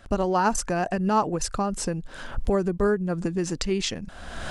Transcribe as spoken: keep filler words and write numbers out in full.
but Alaska and not Wisconsin bore the burden of the visitation.